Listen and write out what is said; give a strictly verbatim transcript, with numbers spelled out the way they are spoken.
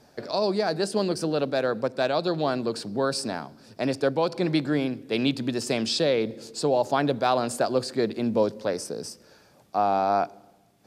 Like, oh yeah, this one looks a little better, but that other one looks worse now. And if they're both gonna be green, they need to be the same shade, so I'll find a balance that looks good in both places. Uh,